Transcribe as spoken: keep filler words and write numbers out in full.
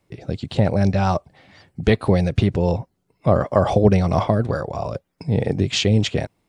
Like you can't lend out Bitcoin that people are, are holding on a hardware wallet. The exchange can't.